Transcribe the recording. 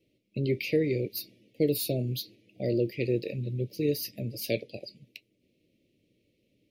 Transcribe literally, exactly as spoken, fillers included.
In eukaryotes, proteasomes are located in the nucleus and the cytoplasm.